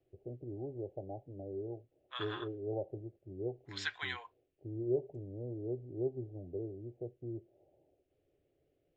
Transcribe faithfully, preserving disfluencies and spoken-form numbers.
Eu sempre uso essa máxima, eu, uhum. eu, eu, eu acredito que eu... Que, Você cunhou. Que, que eu cunhei, eu, eu vislumbrei isso, é que